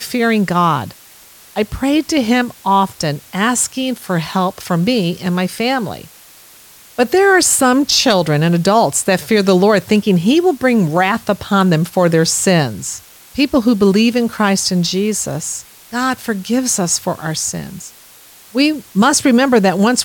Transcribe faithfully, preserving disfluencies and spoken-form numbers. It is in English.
fearing God. I prayed to him often, asking for help from me and my family. But there are some children and adults that fear the Lord, thinking he will bring wrath upon them for their sins. People who believe in Christ and Jesus, God forgives us for our sins. We must remember that once